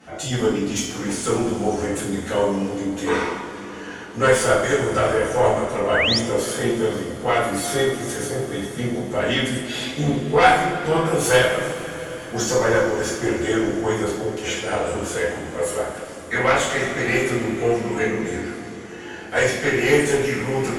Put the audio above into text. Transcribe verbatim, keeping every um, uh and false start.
ativa de destruição do movimento sindical no mundo inteiro. Nós sabemos da reforma trabalhista feita em quase cento e sessenta e cinco países, em quase todas elas. Os trabalhadores perderam coisas conquistadas no século passado. Eu acho que a experiência do povo do Reino Unido, a experiência de luta